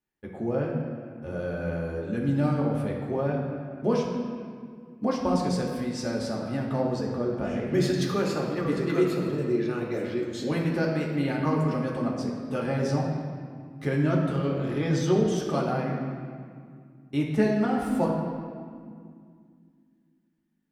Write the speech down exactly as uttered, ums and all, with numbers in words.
Fait quoi? Euh, le mineur, on fait quoi? Moi, je, moi, je pense que ça, fait, ça, ça revient encore aux écoles pareil. Mais c'est quoi? Ça revient aux écoles, ça revient à des gens engagés aussi. Oui, mais, mais, mais encore, il faut que je revienne à ton article. Tu as raison que notre réseau scolaire est tellement fuck